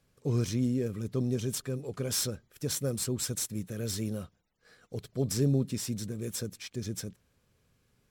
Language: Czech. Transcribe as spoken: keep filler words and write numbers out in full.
Ohří je v Litoměřickém okrese v těsném sousedství Terezína. Od podzimu tisíc devět set čtyřicet